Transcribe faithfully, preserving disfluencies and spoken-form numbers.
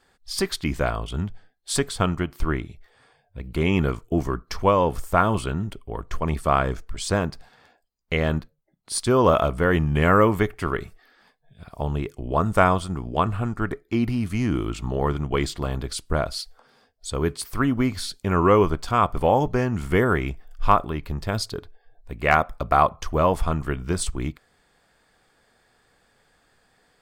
sixty thousand six hundred three, a gain of over twelve thousand, or twenty-five percent, and still a, a very narrow victory. Only one thousand one hundred eighty views more than Wasteland Express. So its three weeks in a row at the top have all been very hotly contested. The gap about twelve hundred this week.